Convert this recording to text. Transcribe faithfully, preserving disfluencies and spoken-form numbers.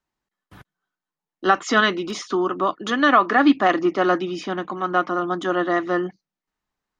L'azione di disturbo generò gravi perdite alla divisione comandata dal maggiore Revell.